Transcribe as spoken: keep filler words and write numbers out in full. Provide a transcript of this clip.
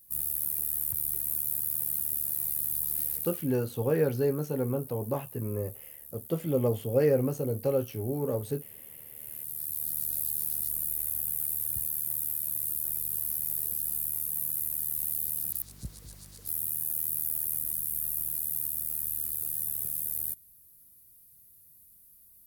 طفل صغير زي مثلا ما انت وضحت ان الطفل لو صغير مثلا ثلاث شهور او ست.